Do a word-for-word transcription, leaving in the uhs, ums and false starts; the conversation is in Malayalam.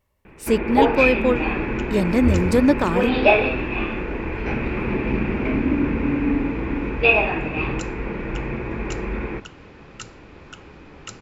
സിഗ്നൽ പോയപ്പോൾ എന്റെ നെഞ്ചൊന്ന് കാളി.